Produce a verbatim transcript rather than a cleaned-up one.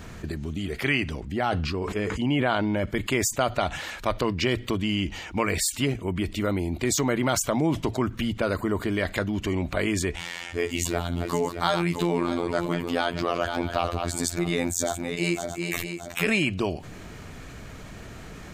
devo dire, credo, viaggio eh, in Iran perché è stata fatta oggetto di molestie, obiettivamente, insomma è rimasta molto colpita da quello che le è accaduto in un paese eh, islamico. Al ritorno da quel viaggio ha raccontato questa esperienza e, e credo